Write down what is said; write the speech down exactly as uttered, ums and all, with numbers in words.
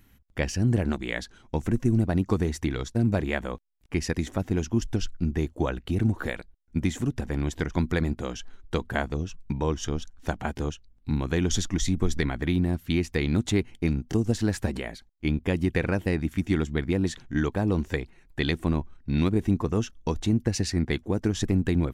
Cassandra Novias ofrece un abanico de estilos tan variado que satisface los gustos de cualquier mujer. Disfruta de nuestros complementos, tocados, bolsos, zapatos, modelos exclusivos de madrina, fiesta y noche en todas las tallas. En calle Terraza, edificio Los Verdiales, local once, teléfono nueve cinco dos ochenta sesenta y cuatro setenta y nueve.